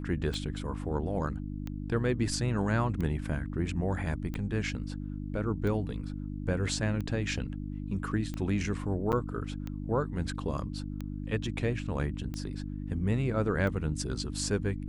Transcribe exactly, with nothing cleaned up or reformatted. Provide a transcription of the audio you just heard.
factory districts are forlorn, there may be seen around many factories more happy conditions, better buildings, better sanitation, increased leisure for workers, workmen's clubs, educational agencies, and many other evidences of civic